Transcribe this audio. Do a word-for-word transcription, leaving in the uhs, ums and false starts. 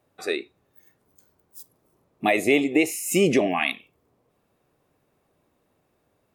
isso aí. Mas ele decide online.